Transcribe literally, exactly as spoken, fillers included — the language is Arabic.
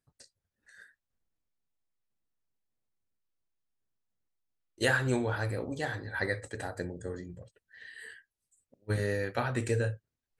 يعني وحاجة، ويعني الحاجات بتاعت المتجوزين برضه. وبعد كده